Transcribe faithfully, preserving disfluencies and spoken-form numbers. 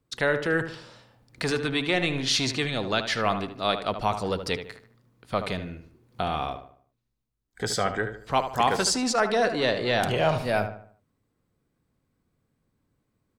character, because at the beginning she's giving a lecture on the like apocalyptic fucking uh Cassandra pro- prophecies I guess yeah yeah yeah yeah